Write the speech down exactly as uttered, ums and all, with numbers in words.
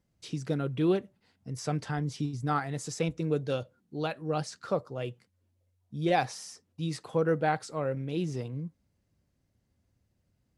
he's going to do it. And sometimes he's not. And it's the same thing with the let Russ cook. Like, yes, these quarterbacks are amazing,